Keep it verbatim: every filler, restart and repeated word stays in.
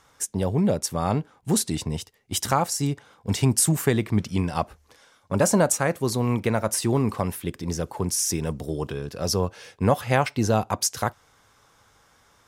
Jahrhunderts waren, wusste ich nicht. Ich traf sie und hing zufällig mit ihnen ab. Und das in einer Zeit, wo so ein Generationenkonflikt in dieser Kunstszene brodelt. Also noch herrscht dieser abstrakt